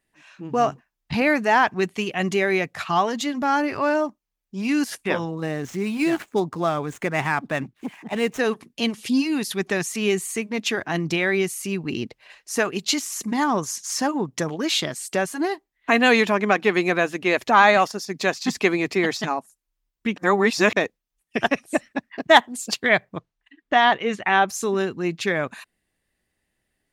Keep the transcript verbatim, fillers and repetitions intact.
Mm-hmm. Well, pair that with the Undaria collagen body oil. Youthful, yeah. Liz. Your youthful yeah. glow is going to happen. And it's uh, infused with Osea's signature Undaria seaweed. So it just smells so delicious, doesn't it? I know you're talking about giving it as a gift. I also suggest just giving it to yourself. No reason it. That's, that's true. That is absolutely true.